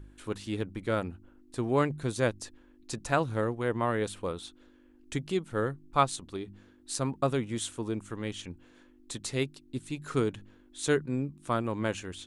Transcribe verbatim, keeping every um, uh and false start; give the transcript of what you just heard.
what he had begun, to warn Cosette, to tell her where Marius was, to give her, possibly, some other useful information, to take, if he could, certain final measures.